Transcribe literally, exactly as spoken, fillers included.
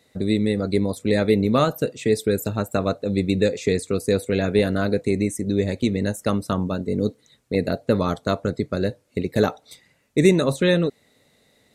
මේ වගේම ඕස්ට්‍රේලියාවේ නිවාස ක්ෂේත්‍රය සහ තවත් විවිධ ක්ෂේත්‍ර ඔස්සේ ඕස්ට්‍රේලියාවේ අනාගතයේදී සිදුවිය හැකි වෙනස්කම් සම්බන්ධයෙන් උත් මේ දත්ත වාර්තා ප්‍රතිඵල හෙළි කළා. ඉතින් ඕස්ට්‍රේලියානු